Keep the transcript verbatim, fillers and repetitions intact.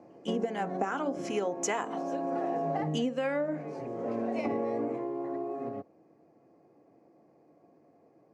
even a battlefield death. Either